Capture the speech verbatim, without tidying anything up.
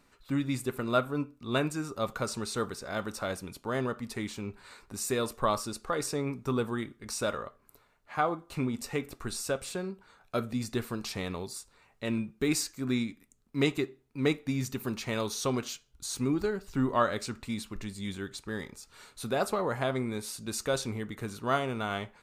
through these different lever- lenses of customer service, advertisements, brand reputation, the sales process, pricing, delivery, et cetera. How can we take the perception of these different channels and basically make it make these different channels so much smoother through our expertise, which is user experience? So that's why we're having this discussion here, because Ryan and I